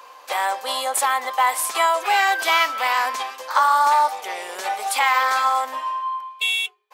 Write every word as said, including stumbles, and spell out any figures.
The wheels on the bus go round and round all through the town.